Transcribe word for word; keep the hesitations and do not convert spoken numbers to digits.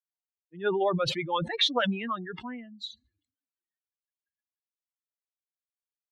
You know the Lord must be going, thanks for letting me in on your plans.